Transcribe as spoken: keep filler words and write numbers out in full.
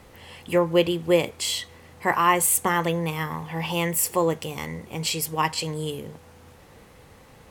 Your witty witch, her eyes smiling now, her hands full again, and she's watching you.